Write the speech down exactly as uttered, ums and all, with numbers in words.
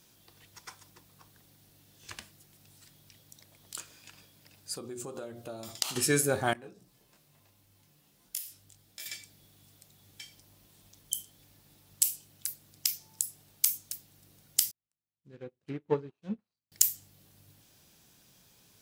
So before that, uh, this is the handle. There are three positions.